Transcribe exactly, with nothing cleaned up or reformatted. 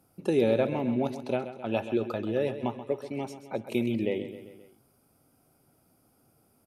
Este diagrama muestra a las localidades más próximas a Kenny Lake.